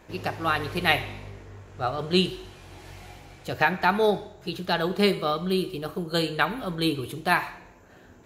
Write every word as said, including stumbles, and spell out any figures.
cái cặp loa như thế này vào âm ly trở kháng tám ôm. Khi chúng ta đấu thêm vào âm ly thì nó không gây nóng âm ly của chúng ta.